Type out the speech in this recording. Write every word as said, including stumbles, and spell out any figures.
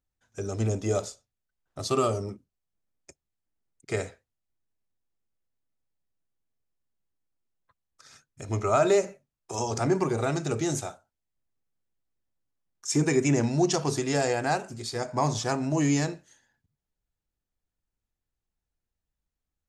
del dos mil veintidós. Nosotros, ¿qué? Es muy probable, o también porque realmente lo piensa. Siente que tiene muchas posibilidades de ganar y que llega- vamos a llegar muy bien.